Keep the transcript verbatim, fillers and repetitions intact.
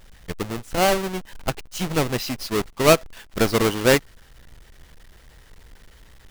и потенциальными активно вносить свой вклад в разоружение